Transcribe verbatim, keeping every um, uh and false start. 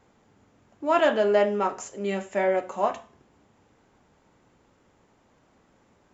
what are the landmarks near Farrer Court